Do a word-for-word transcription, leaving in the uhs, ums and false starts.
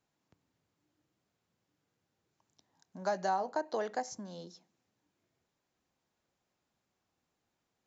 гадалка только с ней